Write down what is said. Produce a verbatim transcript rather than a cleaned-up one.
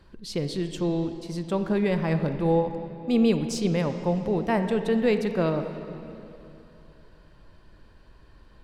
显示出其实中科院还有很多秘密武器没有公布，但就针对这个